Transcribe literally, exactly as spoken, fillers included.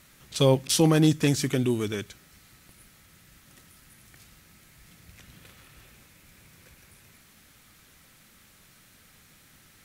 So, so many things you can do with it.